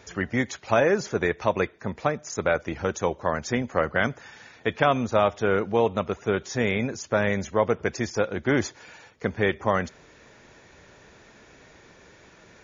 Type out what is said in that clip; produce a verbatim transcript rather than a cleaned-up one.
It's rebuked players for their public complaints about the hotel quarantine program. It comes after world number thirteen, Spain's Robert Batista Agut, compared quarantine